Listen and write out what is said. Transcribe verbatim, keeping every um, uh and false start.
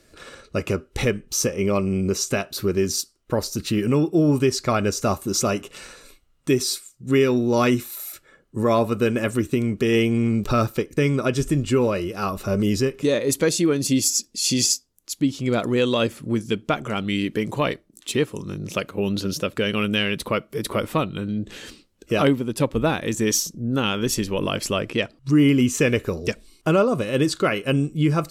like a pimp sitting on the steps with his prostitute and all, all this kind of stuff that's like this real life rather than everything being perfect thing that I just enjoy out of her music. Yeah, especially when she's she's speaking about real life with the background music being quite cheerful, and then it's like horns and stuff going on in there, and it's quite it's quite fun. And yeah. over the top of that is this, nah, this is what life's like. Yeah. Really cynical. Yeah. And I love it, and it's great. And you have